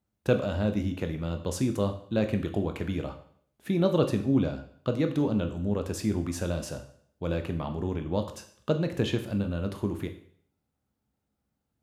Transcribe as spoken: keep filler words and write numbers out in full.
تبقى هذه كلمات بسيطة لكن بقوة كبيرة. في نظرة أولى قد يبدو أن الأمور تسير بسلاسة، ولكن مع مرور الوقت قد نكتشف أننا ندخل في